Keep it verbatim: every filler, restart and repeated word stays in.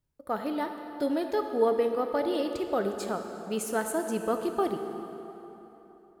କହିଲା, ତୁମେ ତ କୂଅ ବେଙ୍ଗ ପରି ଏଇଠି ପଡ଼ିଛ, ବିଶ୍ୱାସ ଯିବ କିପରି?